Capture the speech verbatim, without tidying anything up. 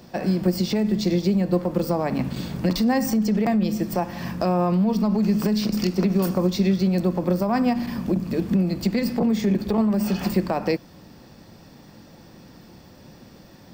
И посещают учреждения доп. Образования. Начиная с сентября месяца э, можно будет зачислить ребенка в учреждение доп. Образования теперь с помощью электронного сертификата.